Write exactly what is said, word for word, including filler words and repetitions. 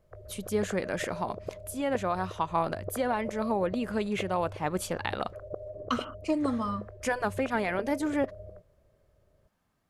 去接水的时候，接的时候还好好的，接完之后我立刻意识到我抬不起来了。啊，真的吗？真的非常严重。它就是